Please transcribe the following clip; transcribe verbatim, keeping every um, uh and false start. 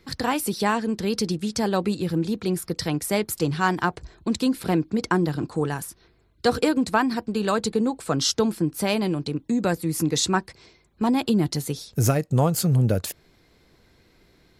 Nach dreißig Jahren drehte die Vita-Lobby ihrem Lieblingsgetränk selbst den Hahn ab und ging fremd mit anderen Colas. Doch irgendwann hatten die Leute genug von stumpfen Zähnen und dem übersüßen Geschmack. Man erinnerte sich. Seit neunzehnhundert